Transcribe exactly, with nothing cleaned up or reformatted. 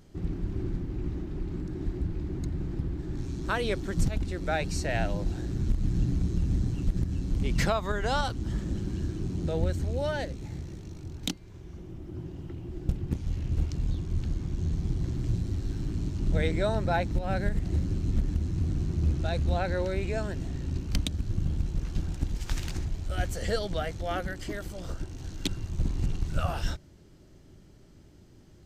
How do you protect your bike saddle? You cover it up, but with what? Where you going, bike blogger? Bike blogger, where you going? Oh, that's a hill, bike blogger, careful. Ugh.